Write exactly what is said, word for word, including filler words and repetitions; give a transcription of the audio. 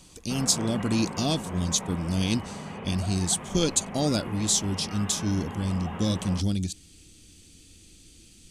and celebrity of Lunsford Lane, and he has put all that research into a brand new book. And joining us